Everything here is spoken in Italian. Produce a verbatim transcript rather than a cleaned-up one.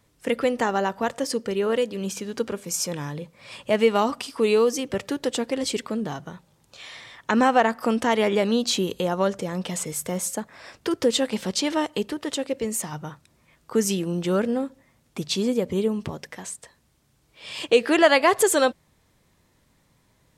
Frequentava la quarta superiore di un istituto professionale e aveva occhi curiosi per tutto ciò che la circondava. Amava raccontare agli amici, e a volte anche a se stessa, tutto ciò che faceva e tutto ciò che pensava. Così un giorno decise di aprire un podcast. E quella ragazza sono...